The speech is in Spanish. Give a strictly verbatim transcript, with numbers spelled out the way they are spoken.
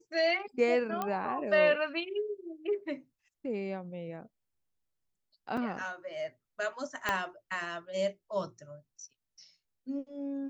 sé, Qué no, raro. perdí. Sí, amiga. Ajá. A ver, vamos a, a ver otro. Mm,